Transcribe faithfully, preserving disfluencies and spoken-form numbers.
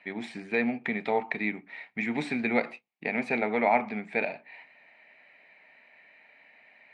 بيبص ازاي ممكن يطور كاريره، مش بيبص لدلوقتي. يعني مثلا لو جاله عرض من فرقة